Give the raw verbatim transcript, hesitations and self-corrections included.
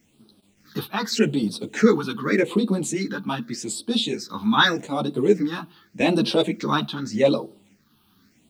If extra beats occur with a greater frequency that might be suspicious of mild cardiac arrhythmia, then the traffic light turns yellow.